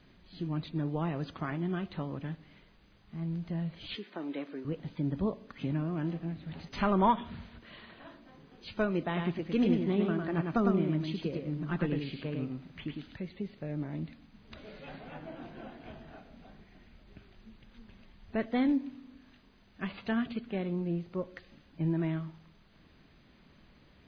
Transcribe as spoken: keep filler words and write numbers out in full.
She wanted to know why I was crying, and I told her. And uh, she phoned every witness in the book, you know, and uh, to tell them off. She phoned me back and said, give me his name, I'm going to phone him, and she did. And I believe she gave him a piece, piece of her mind. But then I started getting these books in the mail.